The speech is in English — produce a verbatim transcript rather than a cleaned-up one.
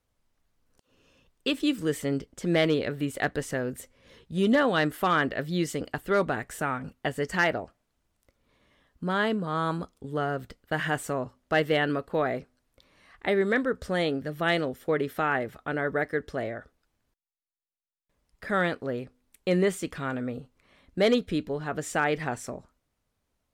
If you've listened to many of these episodes, you know I'm fond of using a throwback song as a title. My Mom Loved the Hustle by Van McCoy. I remember playing the vinyl forty-five on our record player. Currently, in this economy, many people have a side hustle.